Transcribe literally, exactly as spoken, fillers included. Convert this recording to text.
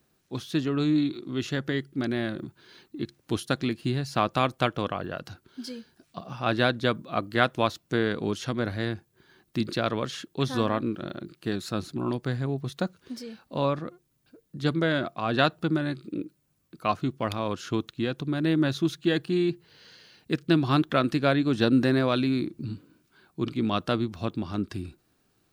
उससे जुड़ी विषय पे एक मैंने एक पुस्तक लिखी है, सातार तट और आज़ाद। जी। आज़ाद जब अज्ञातवास पे ओरछा में रहे तीन चार वर्ष, उस हाँ। दौरान के संस्मरणों पे है वो पुस्तक। जी। और जब मैं आज़ाद पे मैंने काफ़ी पढ़ा और शोध किया तो मैंने महसूस किया कि इतने महान क्रांतिकारी को जन्म देने वाली उनकी माता भी बहुत महान थी।